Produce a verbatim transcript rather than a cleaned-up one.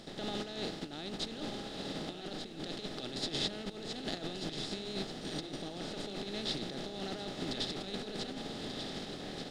একটা মামলায় নাইন ছিল, ওনারা তিনটাকে কনস্টিটিউশনাল বলেছেন এবং বিসিসি যে পাওয়ারটা ফোর্টি নেই সেটাকেও ওনারা জাস্টিফাই করেছেন।